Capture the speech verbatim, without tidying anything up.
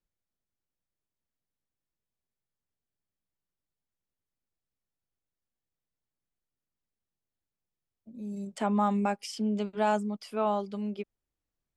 İyi, tamam bak şimdi biraz motive oldum gibi.